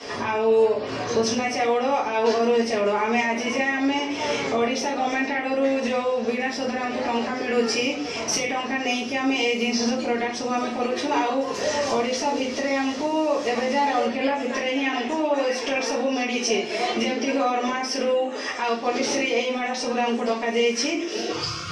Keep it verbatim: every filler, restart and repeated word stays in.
आउ सुषमा चाउल आउ अरुआ चाउल आम आज जे आम ओडिशा गवर्नमेंट आड़ू जो बिना सुधर आमको टंका मिलूँ से टंका नहीं कि आम ए जिन सब प्रोडक्ट सब आम करूँ आउ ओडिशा भितर आमको एवं जहाँ राउरकेला भितर ही आमको स्टोर सब मिली जमीक अरमास रू आ पलिश्री यही मेला सब आमको डक